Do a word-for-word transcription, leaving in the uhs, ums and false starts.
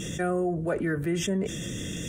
Show what your vision is.